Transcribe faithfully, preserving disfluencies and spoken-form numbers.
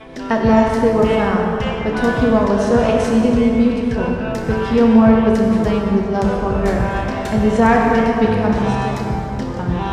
At last they were found, but Tokiwa was so exceedingly beautiful that Kiyomori was inflamed with love for her and desired her to become his